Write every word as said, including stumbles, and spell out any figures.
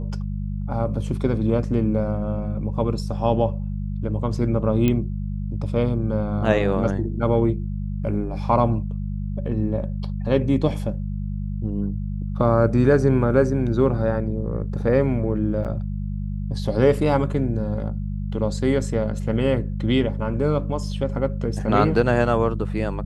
آه، بشوف كده فيديوهات لمقابر الصحابة، لمقام سيدنا إبراهيم. أنت فاهم؟ آه، ايوه، المسجد ايوه. النبوي، الحرم، ال- الحاجات دي تحفة. مم. فدي لازم لازم نزورها يعني. أنت فاهم؟ والسعودية فيها أماكن آه، تراثية سيا- إسلامية كبيرة. احنا عندنا في مصر شوية حاجات احنا إسلامية. عندنا هنا برضه في